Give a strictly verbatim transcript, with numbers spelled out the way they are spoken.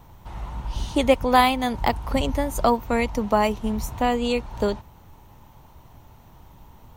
He declined an acquaintance's offer to buy him studier clothes.